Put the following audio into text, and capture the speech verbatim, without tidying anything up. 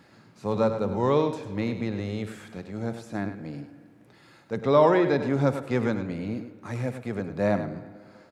so that the world may believe that you have sent me. The glory that you have given me, I have given them,